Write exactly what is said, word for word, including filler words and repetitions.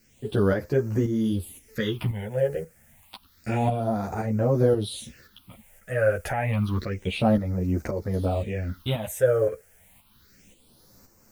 directed the fake moon landing? Uh, I know there's uh, tie-ins with like The Shining that you've told me about. Yeah. Yeah. So